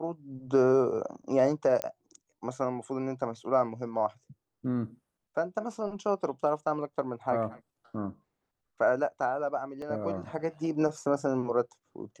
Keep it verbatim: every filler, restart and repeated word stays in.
المفروض يعني انت مثلا المفروض ان انت مسؤول عن مهمة واحدة، امم فانت مثلا شاطر وبتعرف تعمل اكتر من حاجة، اه اه فلا تعالى بقى اعمل لنا كل اه الحاجات دي بنفس مثلا المرتب، وت-